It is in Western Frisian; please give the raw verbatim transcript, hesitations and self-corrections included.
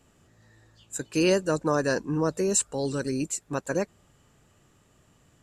Ferkear dat nei de Noardeastpolder ried, moat direkt